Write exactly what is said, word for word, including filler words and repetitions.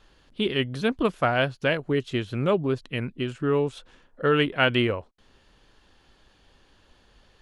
He exemplifies that which is noblest in Israel's early ideal.